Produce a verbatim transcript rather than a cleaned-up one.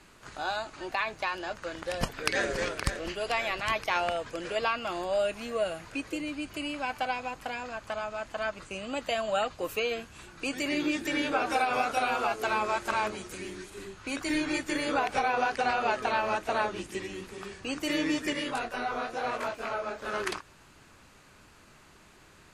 Cái chăn ở bên đó, bên đó cái nhà na chào bên đó là nó đi vào, pitiri pitiri batara batara batara batara pitiri mấy tên của cà phê, pitiri pitiri batara batara batara batara pitiri, pitiri pitiri batara batara batara batara pitiri, pitiri pitiri batara batara batara batara.